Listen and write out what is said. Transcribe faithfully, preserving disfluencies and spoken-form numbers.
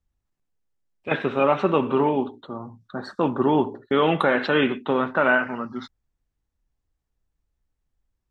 Certo, sarà stato brutto, è stato brutto, che comunque c'avevi tutto nel telefono, giusto?